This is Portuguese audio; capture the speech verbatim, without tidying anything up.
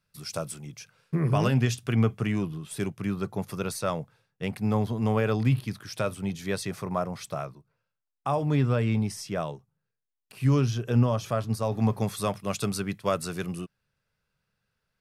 dos Estados Unidos. Uhum. Além deste primeiro período ser o período da Confederação, em que não, não era líquido que os Estados Unidos viessem a formar um Estado, há uma ideia inicial que hoje a nós faz-nos alguma confusão, porque nós estamos habituados a vermos